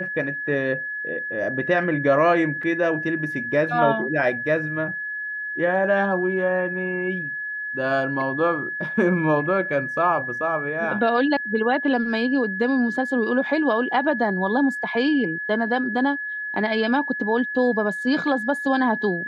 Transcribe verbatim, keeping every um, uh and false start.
كانت آه، آه، بتعمل جرايم كده وتلبس الجزمة اه. وتقلع الجزمة. يا لهوي يعني، ده الموضوع الموضوع كان صعب صعب يعني. بقول لك دلوقتي لما يجي قدامي المسلسل ويقولوا حلو اقول ابدا والله مستحيل، ده انا ده, ده انا انا ايامها كنت بقول توبه بس يخلص بس وانا هتوب.